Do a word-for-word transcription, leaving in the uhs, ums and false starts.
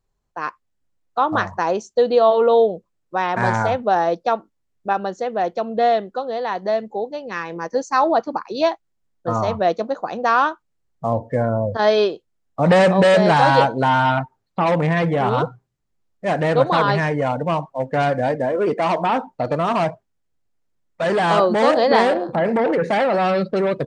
tại có mặt à. tại studio luôn, và mình à. sẽ về trong và mình sẽ về trong đêm, có nghĩa là đêm của cái ngày mà thứ sáu qua thứ bảy á, mình à. sẽ về trong cái khoảng đó. Ok. Thì ở đêm okay, đêm là là sau mười hai giờ hả? Thế là đêm đúng là sau mười hai giờ đúng không? Ok, để để có gì tao không nói, tại tao nói thôi. Vậy là ừ, bốn, bốn, là... khoảng bốn giờ sáng là studio tập